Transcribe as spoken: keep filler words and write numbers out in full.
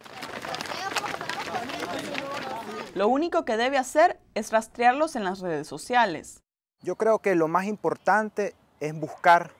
Lo único que debe hacer es rastrearlos en las redes sociales. Yo creo que lo más importante es buscar